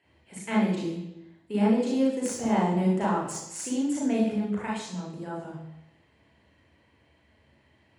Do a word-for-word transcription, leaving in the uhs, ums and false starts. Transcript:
His energy, the energy of despair, no doubt, seemed to make an impression on the other.